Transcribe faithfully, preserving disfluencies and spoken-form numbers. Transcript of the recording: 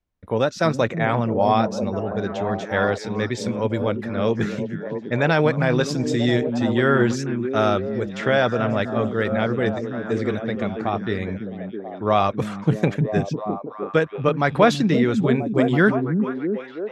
Well, that sounds like Alan Watts and a little bit of George Harrison, maybe some Obi-Wan Kenobi. And then I went and I listened to you to yours uh, with Trev, and I'm like, oh great, now everybody is going to think I'm copying Rob with this. But but my question to you is, when when you're